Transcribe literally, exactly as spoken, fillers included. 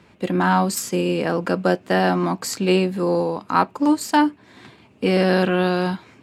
pirmiausiai L G B T moksleivių apklausą ir